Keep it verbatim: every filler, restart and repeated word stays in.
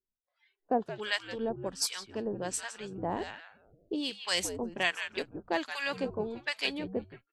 Calcula tú la porción que les vas a brindar y puedes comprar. Yo calculo que con un pequeño que